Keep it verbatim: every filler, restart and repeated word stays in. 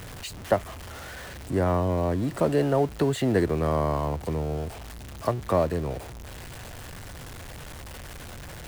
知った。いやーいい加減治ってほしいんだけどな、このアンカーでの